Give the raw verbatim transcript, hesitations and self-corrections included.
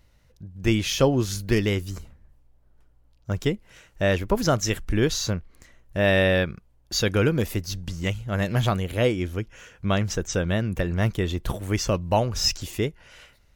des choses de la vie. OK? Euh, je ne vais pas vous en dire plus. Euh, ce gars-là me fait du bien. Honnêtement, j'en ai rêvé même cette semaine, tellement que j'ai trouvé ça bon ce qu'il fait.